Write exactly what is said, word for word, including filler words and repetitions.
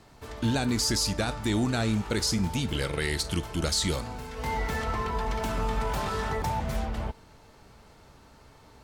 La necesidad de una imprescindible reestructuración.